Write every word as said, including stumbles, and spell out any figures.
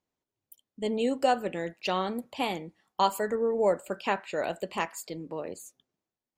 The new governor, John Penn, offered a reward for capture of the Paxton Boys.